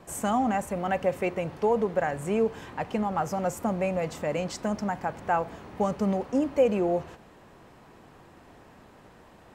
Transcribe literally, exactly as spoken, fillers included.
Né, semana que é feita em todo o Brasil, aqui no Amazonas também não é diferente, tanto na capital quanto no interior